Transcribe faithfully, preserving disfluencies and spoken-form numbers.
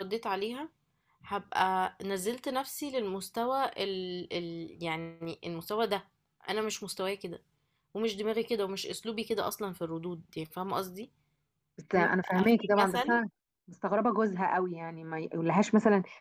رديت عليها هبقى نزلت نفسي للمستوى ال... ال... يعني المستوى ده انا مش مستواي كده، ومش دماغي كده، ومش اسلوبي كده اصلا في الردود، يعني فاهمه قصدي؟ بس انا فاهماكي في طبعا، بس مثل انا مستغربه جوزها قوي، يعني ما يقولهاش مثلا